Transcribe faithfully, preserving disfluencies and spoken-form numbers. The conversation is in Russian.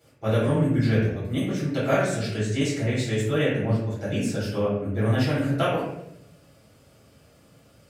Под огромные бюджеты. Вот мне почему-то кажется, что здесь, скорее всего, история эта может повториться, что на первоначальных этапах